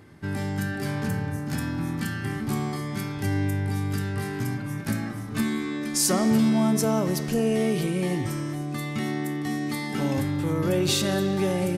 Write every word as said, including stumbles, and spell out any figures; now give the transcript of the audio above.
Someone's always playing Operation Game.